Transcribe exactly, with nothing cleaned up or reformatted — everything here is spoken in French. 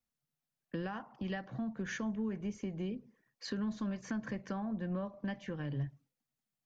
Là, il apprend que Chambaud est décédé, selon son médecin traitant, de mort naturelle.